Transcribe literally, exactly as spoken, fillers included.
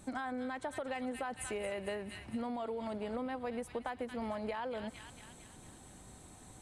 În această organizație de numărul unu din lume voi disputa titlul mondial în